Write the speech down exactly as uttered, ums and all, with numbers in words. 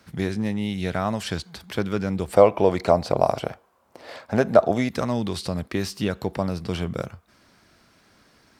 věznění je ráno v šest předveden do Felklovy kanceláře. Hned na uvítanou dostane pěstí a kopanec do žeber.